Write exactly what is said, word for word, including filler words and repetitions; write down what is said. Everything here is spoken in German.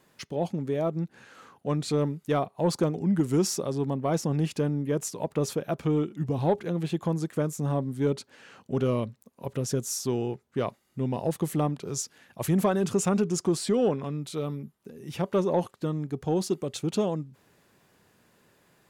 gesprochen werden. Und ähm, ja, Ausgang ungewiss, also man weiß noch nicht denn jetzt, ob das für Apple überhaupt irgendwelche Konsequenzen haben wird oder ob das jetzt so, ja, nur mal aufgeflammt ist. Auf jeden Fall eine interessante Diskussion und ähm, ich habe das auch dann gepostet bei Twitter und